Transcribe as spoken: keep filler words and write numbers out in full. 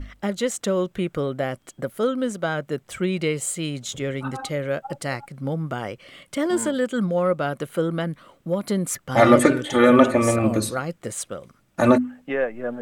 I've just told people that the film is about the three-day siege during the terror attack in Mumbai. Tell us a little more about the film and what inspired you to produce or write this film. Yeah, yeah.